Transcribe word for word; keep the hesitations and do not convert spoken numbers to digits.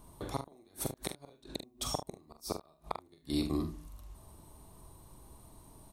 der Packung der Fettgehalt in Trockenmasse angegeben.